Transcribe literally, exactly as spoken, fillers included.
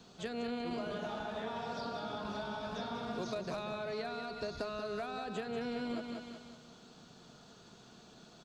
उपधार्यात तान् राजन्